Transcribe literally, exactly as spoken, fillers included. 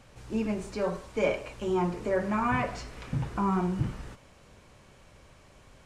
even still thick, and they're not, um,